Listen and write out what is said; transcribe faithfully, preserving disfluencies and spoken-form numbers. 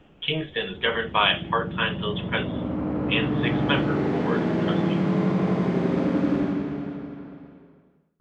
Kingston is governed by a part-time village president and six-member board of trustees.